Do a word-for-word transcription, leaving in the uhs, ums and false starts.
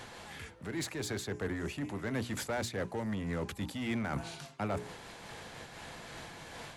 Βρίσκεσαι σε περιοχή που δεν έχει φτάσει ακόμη η οπτική ίνα, αλλά